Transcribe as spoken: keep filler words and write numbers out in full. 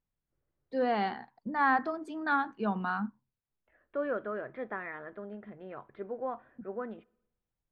对，那东京呢？有吗？都有都有，这当然了，东京肯定有。只不过如果你